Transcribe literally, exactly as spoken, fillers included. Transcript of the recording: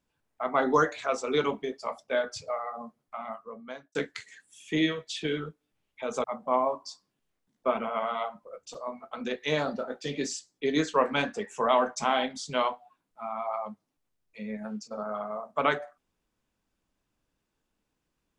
Uh, my work has a little bit of that uh, uh, romantic feel too, has about, but, uh, but on, on the end, I think it's, it is romantic for our times, you know, uh, and, uh, but I,